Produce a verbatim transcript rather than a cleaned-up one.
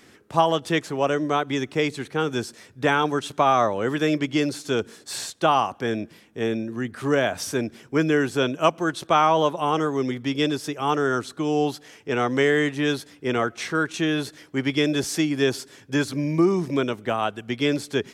politics or whatever might be the case, there's kind of this downward spiral. Everything begins to stop and, and regress. And when there's an upward spiral of honor, when we begin to see honor in our schools, in our marriages, in our churches, we begin to see this, this movement of God that begins to